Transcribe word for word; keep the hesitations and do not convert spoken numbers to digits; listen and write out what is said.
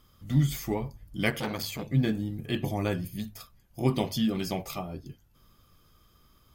Douze fois, l'acclamation unanime ébranla les vitres, retentit dans les entrailles.